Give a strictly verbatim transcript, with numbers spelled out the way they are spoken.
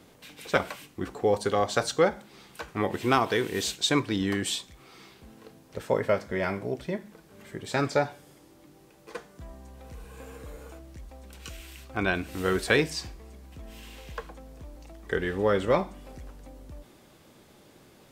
So we've quartered our set square, and what we can now do is simply use the forty-five degree angle here through the centre, and then rotate, go the other way as well,